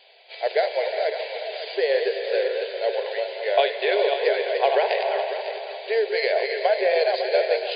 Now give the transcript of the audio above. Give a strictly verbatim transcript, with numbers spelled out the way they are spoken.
I've got one. I've said that I want to read you guys. Oh, you do? Yeah, all right. Dear Big Al, my dad is nothing